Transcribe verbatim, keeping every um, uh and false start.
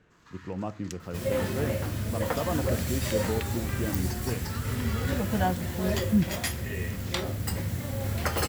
דיפלומטים וכיוצא בזה, במצב הנוכחי שבו טורקיה נמצאת.